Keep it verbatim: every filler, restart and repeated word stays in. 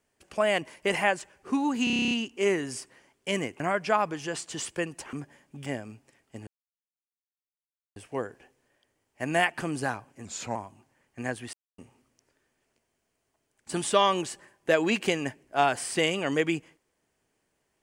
plan. It has who he is in it. And our job is just to spend time with him in his word. And that comes out in song. And as we sing. Some songs that we can uh, sing, or maybe